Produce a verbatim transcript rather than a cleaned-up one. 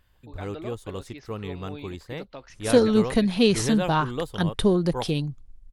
ভাৰতীয় চলচ্চিত্ৰ নিৰ্মাণ কৰিছে। So Lucan hastened back and told the king,